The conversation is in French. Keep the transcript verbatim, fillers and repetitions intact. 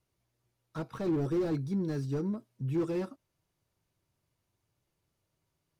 Après le Real Gymnasium, Dürer